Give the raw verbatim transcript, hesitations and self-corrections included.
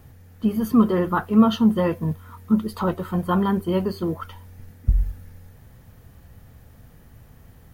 Dieses Modell war immer schon selten und ist heute von Sammlern sehr gesucht.